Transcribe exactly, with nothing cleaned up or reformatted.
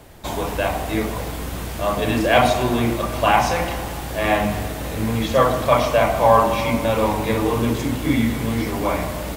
with that vehicle. Um, it is absolutely a classic, and, and when you start to touch that car in the sheet metal and get a little bit too cute, you can lose your way.